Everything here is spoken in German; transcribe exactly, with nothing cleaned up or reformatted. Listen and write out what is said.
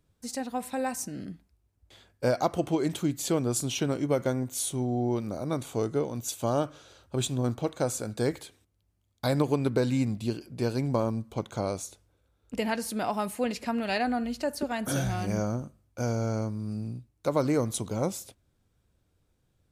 sich darauf verlassen. Äh, apropos Intuition, das ist ein schöner Übergang zu einer anderen Folge. Und zwar habe ich einen neuen Podcast entdeckt. Eine Runde Berlin, die, der Ringbahn-Podcast. Den hattest du mir auch empfohlen. Ich kam nur leider noch nicht dazu reinzuhören. Ja, ähm, da war Leon zu Gast.